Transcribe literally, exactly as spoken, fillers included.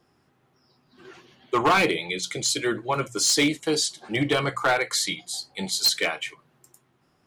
The riding is considered one of the safest New Democratic seats in Saskatchewan.